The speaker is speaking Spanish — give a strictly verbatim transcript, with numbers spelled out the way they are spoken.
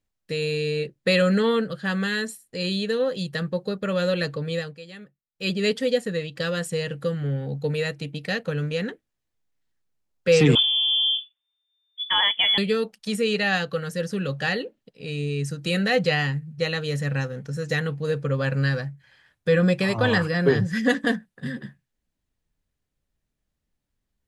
Este, pero no, jamás he ido y tampoco he probado la comida, aunque ella, ella, de hecho ella se dedicaba a hacer como comida típica colombiana, pero Sí, yo quise ir a conocer su local, eh, su tienda ya, ya la había cerrado, entonces ya no pude probar nada, pero me quedé con las ah, pues, ganas.